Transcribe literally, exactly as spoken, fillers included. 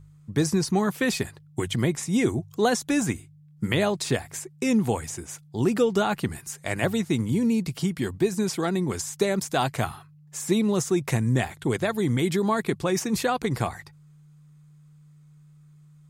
Business more efficient, which makes you less busy. Mail checks, invoices, legal documents, and everything you need to keep your business running with Stamps dot com. Seamlessly connect with every major marketplace and shopping cart.